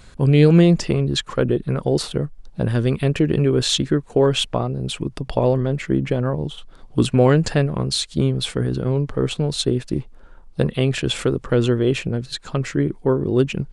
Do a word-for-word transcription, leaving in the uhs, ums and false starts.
O'Neill maintained his credit in Ulster, and having entered into a secret correspondence with the parliamentary generals, was more intent on schemes for his own personal safety than anxious for the preservation of his country or religion.